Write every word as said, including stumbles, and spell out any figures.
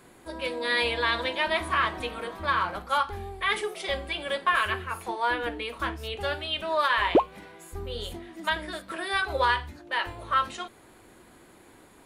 รู้สึกยังไงล้างเมคอัพได้สะอาดจริงหรือเปล่าแล้วก็หน้าชุ่มชื้นจริงหรือเปล่านะคะเพราะว่าวันนี้ขวัญมีเจ้านี่ด้วยนี่มันคือเครื่องวัดแบบความชุ่ม